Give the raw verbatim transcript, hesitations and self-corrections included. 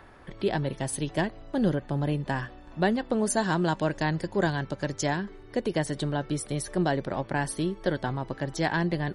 di Amerika Serikat, menurut pemerintah. Banyak pengusaha melaporkan kekurangan pekerja ketika sejumlah bisnis kembali beroperasi, terutama pekerjaan dengan